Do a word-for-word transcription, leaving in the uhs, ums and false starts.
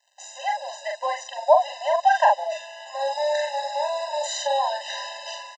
Anos depois que o movimento acabou.